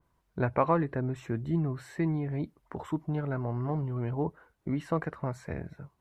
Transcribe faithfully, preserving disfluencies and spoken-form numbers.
La parole est à Monsieur Dino Cinieri, pour soutenir l'amendement numéro huit cent quatre-vingt-seize.